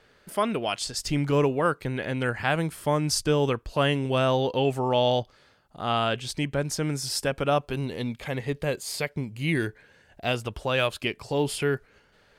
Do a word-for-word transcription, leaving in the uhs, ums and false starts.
fun to watch this team go to work, and, and they're having fun still. They're playing well overall. Uh, just need Ben Simmons to step it up and, and kind of hit that second gear as the playoffs get closer.